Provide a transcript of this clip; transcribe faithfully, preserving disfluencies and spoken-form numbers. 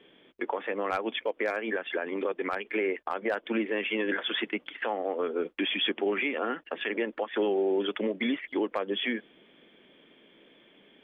Euh, concernant la route support Péhari, là, sur la ligne droite de Marie-Claire, à tous les ingénieurs de la société qui sont euh, dessus ce projet, hein, ça serait bien de penser aux automobilistes qui roulent par-dessus.